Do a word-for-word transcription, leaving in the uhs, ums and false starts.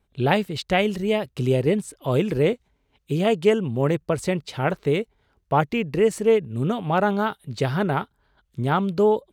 life style ᱨᱮᱭᱟᱜ clearance ᱟᱭᱚᱞ ᱨᱮ ᱮᱭᱟᱭᱜᱮᱞ ᱢᱚᱲᱮ ᱯᱟᱨᱥᱮᱱᱴ ᱪᱷᱟᱹᱲ ᱛᱮ ᱯᱟᱨᱴᱤ ᱰᱨᱮᱥ ᱨᱮ ᱱᱩᱱᱟᱹᱜ ᱢᱟᱨᱟᱝᱼᱟᱜ ᱡᱟᱦᱟᱱᱟᱜ ᱧᱟᱢ ᱫᱚ